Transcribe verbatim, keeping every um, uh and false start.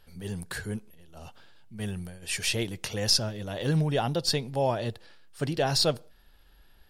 mellem køn, eller mellem sociale klasser, eller alle mulige andre ting, hvor at, fordi der er så